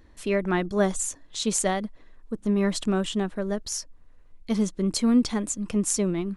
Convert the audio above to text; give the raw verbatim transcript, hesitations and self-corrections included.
"Feared my bliss," she said, with the merest motion of her lips. "It has been too intense and consuming.